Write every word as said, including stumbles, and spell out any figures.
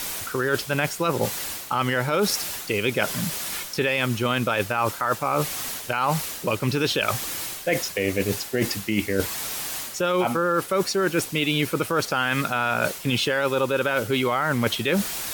career to the next level. I'm your host, David Gutman. Today I'm joined by Val Karpov. Val, welcome to the show. Thanks, David. It's great to be here. So um, for folks who are just meeting you for the first time, uh, can you share a little bit about who you are and what you do?